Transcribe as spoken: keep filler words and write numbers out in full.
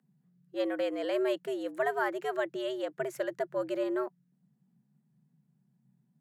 என்னுடைய நிலைமைக்கு இவ்வளவு அதிக வட்டியை எப்படி செலுத்தப் போகிறேனோ?